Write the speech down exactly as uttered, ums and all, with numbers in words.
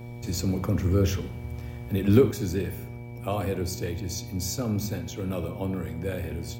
This is somewhat controversial, and it looks as if our head of state is in some sense or another honouring their head of state.